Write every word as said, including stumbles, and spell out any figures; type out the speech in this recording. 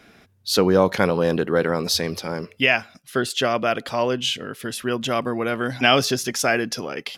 So we all kind of landed right around the same time. Yeah. First job out of college or first real job or whatever. And I was just excited to like